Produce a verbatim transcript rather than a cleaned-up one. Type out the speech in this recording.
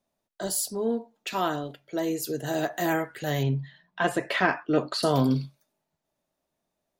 A small child plays with her airplane as a cat looks on.